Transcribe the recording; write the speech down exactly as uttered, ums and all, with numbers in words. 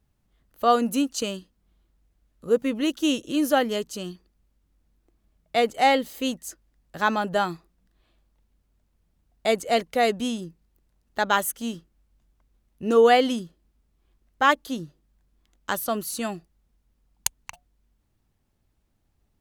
Founding République Inzolienne Eid el-Fitr Ramadan Eid el-Kebir Tabaski Noël Pâques Assomption